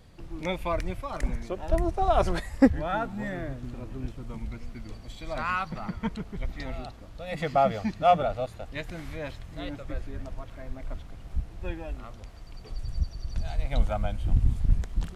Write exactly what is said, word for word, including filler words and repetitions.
No farnie, farnie. Co tam znalazłeś? Ładnie. Teraz będziesz do domu bez wstydu. Szaba. Trafiłem rzutko. To nie się bawią. Dobra, zostaw. Jestem, wiesz, no i to bez jedna paczka, jedna kaczka. Ja niech ją zamęczą.